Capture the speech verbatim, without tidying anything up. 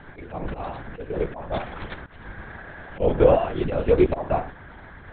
放大，这就会放大。某个啊，一条就会放大。